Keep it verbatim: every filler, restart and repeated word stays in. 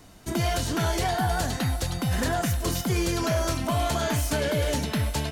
Нежная распустила волосы.